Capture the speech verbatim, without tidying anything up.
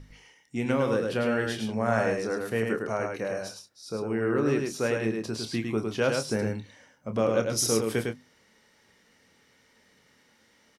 You know that Generation Y is our favorite podcast, so we were really excited to speak with Justin about episode fifty.